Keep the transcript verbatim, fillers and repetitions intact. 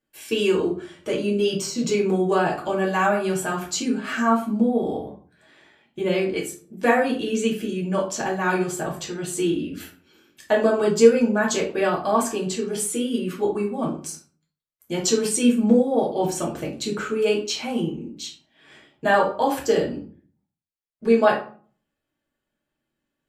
feel that you need to do more work on allowing yourself to have more. You know, it's very easy for you not to allow yourself to receive. And when we're doing magic, we are asking to receive what we want. Yeah, to receive more of something, to create change. Now, often we might